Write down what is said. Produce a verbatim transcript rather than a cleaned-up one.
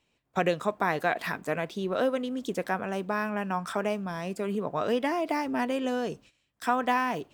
พอเดินเข้าไปก็ถามเจ้าหน้าที่ว่าเอ้ยวันนี้มีกิจกรรมอะไรบ้างแล้วน้องเข้าได้ไหมเจ้าหน้าที่บอกว่าเอ้ยได้ๆมาได้เลยเข้าได้